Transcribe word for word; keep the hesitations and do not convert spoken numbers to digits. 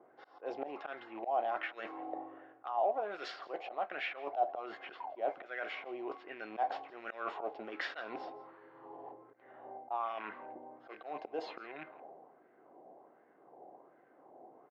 as many times as you want, actually. Uh, over there's a switch. I'm not going to show what that does just yet, because I got to show you what's in the next room in order for it to make sense. Um, so go into this room.